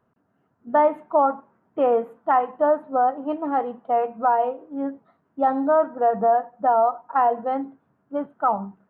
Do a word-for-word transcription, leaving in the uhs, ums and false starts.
The Scottish titles were inherited by his younger brother, the eleventh Viscount.